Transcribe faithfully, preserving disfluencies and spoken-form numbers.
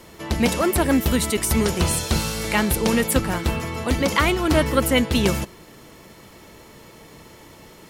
Mit unseren Frühstückssmoothies. Ganz ohne Zucker und mit hundert Prozent Bio.